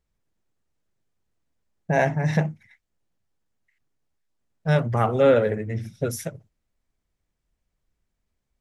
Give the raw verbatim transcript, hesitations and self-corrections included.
হ্যাঁ হ্যাঁ হ্যাঁ। হ্যাঁ, ভালো জিনিস বলছো।